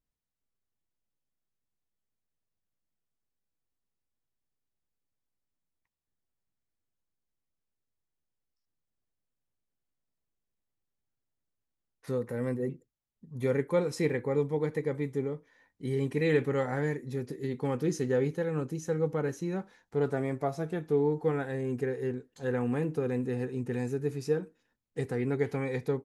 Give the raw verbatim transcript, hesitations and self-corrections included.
Totalmente. Yo recuerdo, sí, recuerdo un poco este capítulo y es increíble, pero a ver, yo, te- eh, como tú dices, ya viste la noticia, algo parecido, pero también pasa que tú con la- el, incre- el- el aumento de la inte- inteligencia artificial, estás viendo que esto, esto